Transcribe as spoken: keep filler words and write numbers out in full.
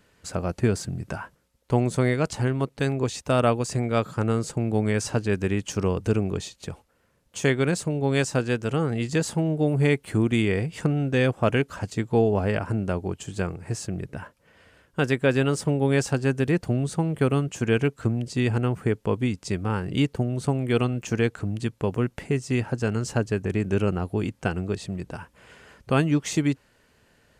사가 되었습니다. 동성애가 잘못된 것이다라고 생각하는 성공회 사제들이 줄어드는 것이죠. 최근의 성공회 사제들은 이제 성공회 교리에 현대화를 가지고 와야 한다고 주장했습니다. 아직까지는 성공회 사제들이 동성결혼 주례를 금지하는 회법이 있지만 이 동성결혼 주례 금지법을 폐지하자는 사제들이 늘어나고 있다는 것입니다. 또한 육십이